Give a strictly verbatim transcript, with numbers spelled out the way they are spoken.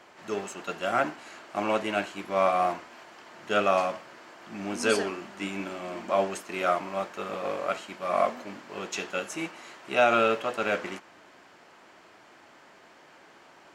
două sute de ani. Am luat din arhiva de la muzeul Muzeu. din Austria, am luat arhiva cetății, iar toată reabilitarea